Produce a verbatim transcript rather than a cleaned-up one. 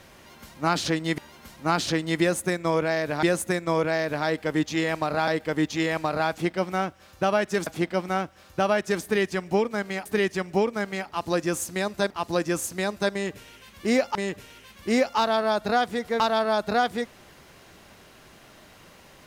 нашей, нев... нашей невесты Нурайр, невесты Нурайр Хайковичиема Райковичиема Рафиковна. Давайте, Рафиковна, давайте встретим бурными, встретим бурными аплодисментами, аплодисментами и, и Арарат Рафиков, Арарат Рафик.